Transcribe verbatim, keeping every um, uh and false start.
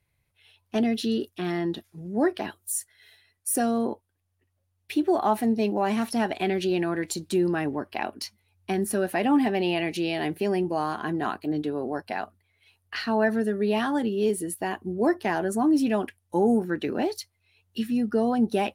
energy, and workouts. So people often think, well, I have to have energy in order to do my workout. And so if I don't have any energy and I'm feeling blah, I'm not going to do a workout. However, the reality is, is that workout, as long as you don't overdo it, if you go and get